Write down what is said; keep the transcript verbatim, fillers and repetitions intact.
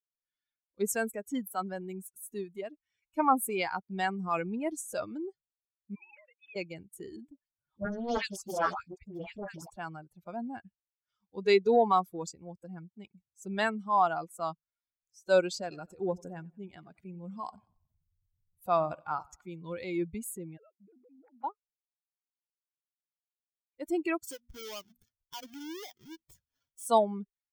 Och i svenska tidsanvändningsstudier kan man se att män har mer sömn, mer egen tid och mer sociala aktiviteter som träna eller träffa vänner. Och det är då man får sin återhämtning. Så män har alltså större källa till återhämtning än vad kvinnor har. För att kvinnor är ju busy med att jobba. Jag tänker också på argument som